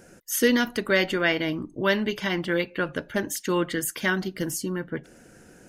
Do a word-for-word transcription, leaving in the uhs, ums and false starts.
Soon after graduating, Wynne became director of the Prince George's County Consumer Protection.